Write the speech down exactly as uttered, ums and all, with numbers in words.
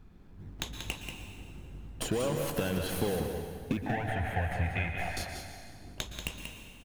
twelve times four equals to forty-eight.